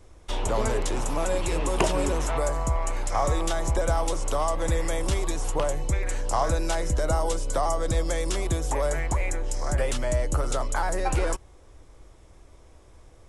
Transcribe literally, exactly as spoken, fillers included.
Don't let this money get between us, babe. All the nights that I was starving, it made me this way. All the nights that I was starving, it made me this way. They mad cause I'm out here getting